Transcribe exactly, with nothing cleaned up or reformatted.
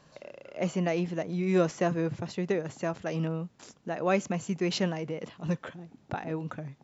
as in like if like you yourself you frustrated yourself like you know like why is my situation like that I want to cry but I won't cry